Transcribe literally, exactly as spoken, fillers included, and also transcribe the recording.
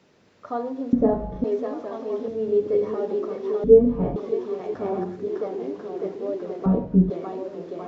Calling himself Kim, he related how the confusion had hit his car before the fight began.